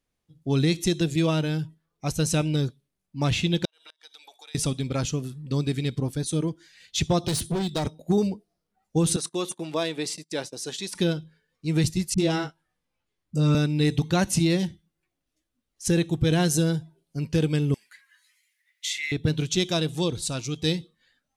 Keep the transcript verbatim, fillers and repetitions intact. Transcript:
o lecție de vioară, asta înseamnă mașină care pleacă din București sau din Brașov, de unde vine profesorul, și poate spui, dar cum o să scoți cumva investiția asta? Să știți că investiția în educație se recuperează în termen lung. Și pentru cei care vor să ajute,